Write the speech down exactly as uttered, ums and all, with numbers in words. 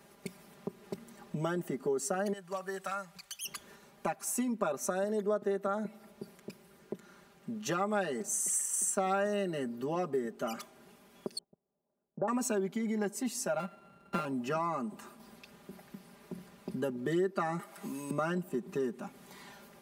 منفی کوساین دو بیتا تقسیم بر ساین دو تیتا جمع ساین دو بیتا دا مساوی کیږي له څه سره تانجانت د بیتا منفی تیتا